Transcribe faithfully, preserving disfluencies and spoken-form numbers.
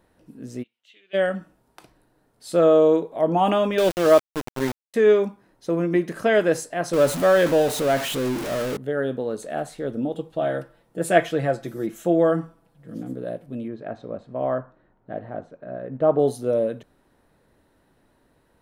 z two there. So our monomials are up to three, two. So when we declare this S O S variable, so actually our variable is S here, the multiplier, this actually has degree four. Remember that when you use S O S var, that has uh, doubles the